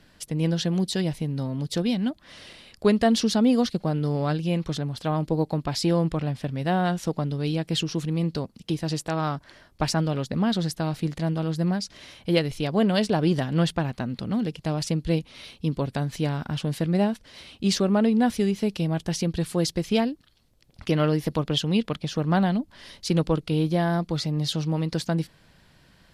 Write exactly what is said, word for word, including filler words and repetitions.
extendiéndose mucho y haciendo mucho bien, ¿no? Cuentan sus amigos que cuando alguien pues le mostraba un poco compasión por la enfermedad o cuando veía que su sufrimiento quizás estaba pasando a los demás o se estaba filtrando a los demás, ella decía, bueno, es la vida, no es para tanto, ¿no? Le quitaba siempre importancia a su enfermedad. Y su hermano Ignacio dice que Marta siempre fue especial, que no lo dice por presumir, porque es su hermana, ¿no? Sino porque ella, pues en esos momentos tan difíciles,